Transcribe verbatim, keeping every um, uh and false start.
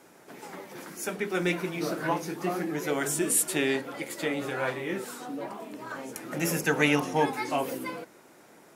Some people are making use of lots of different resources to exchange their ideas. And this is the real hub of